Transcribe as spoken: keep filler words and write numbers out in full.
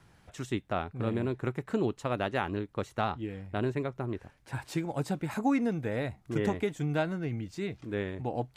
줄 수 있다. 그러면은 네. 그렇게 큰 오차가 나지 않을 것이다. 예. 라는 생각도 합니다. 자, 지금 어차피 하고 있는데 두텁게 예. 준다는 의미지 네. 뭐